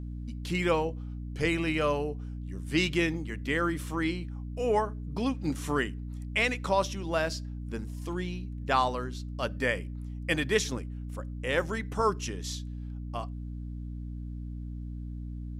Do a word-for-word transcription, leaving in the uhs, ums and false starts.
keto, paleo, you're vegan, you're dairy-free, or gluten-free. And it costs you less than three dollars a day. And additionally, for every purchase, uh,